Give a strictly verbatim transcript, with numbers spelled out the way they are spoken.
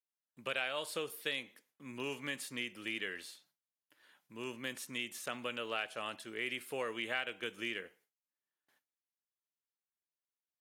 But I also think movements need leaders. Movements need someone to latch on to. eighty-four, we had a good leader.